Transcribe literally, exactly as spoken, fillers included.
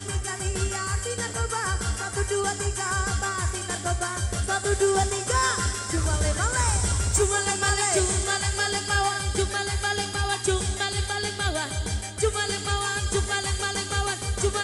Sekali arti narkoba, satu dua tiga, mati narkoba, satu dua tiga. Cuma le male, cuma le male, cuma le male mawar, cuma le male mawar, cuma le male mawar, cuma le mawar, cuma le male mawar, cuma